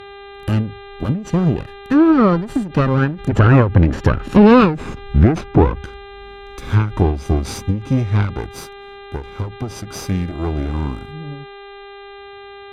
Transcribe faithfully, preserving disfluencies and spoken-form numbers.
And let me tell you. Oh, this is a good one. It's eye-opening stuff. It is. This book tackles those sneaky habits that help us succeed early on.